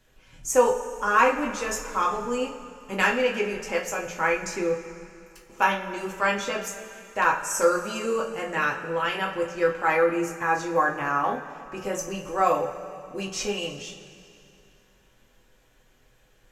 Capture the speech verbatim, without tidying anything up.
So I would just probably, and I'm going to give you tips on trying to find new friendships that serve you and that line up with your priorities as you are now, because we grow, we change.